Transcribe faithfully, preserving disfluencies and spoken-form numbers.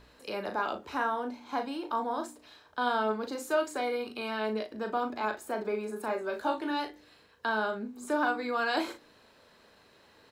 and about a pound heavy almost, um, which is so exciting. And the Bump app said the baby is the size of a coconut, um, so however you want to